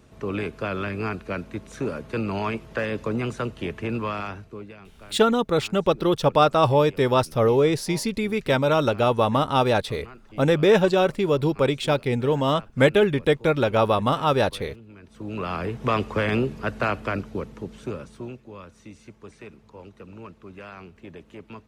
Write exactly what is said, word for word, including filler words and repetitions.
ตัวเลขการรายงานการติดเชื้อจะน้อยแต่ก็ยังสังเกตเห็นว่าตัวอย่างપરીક્ષાના પ્રશ્નપત્રો છપાતા હોય તેવા સ્થળોએ સીસીટીવી કેમેરા લગાવવામાં આવ્યા છે અને બે હજારથી વધુ પરીક્ષા કેન્દ્રોમાં મેટલ ડિટેક્ટર લગાવવામાં આવ્યા છે.บางแขวงอัตราการกวดพบเชื้อสูงกว่า สี่สิบเปอร์เซ็นต์ ของจำนวนตัวอย่างที่ได้เก็บมา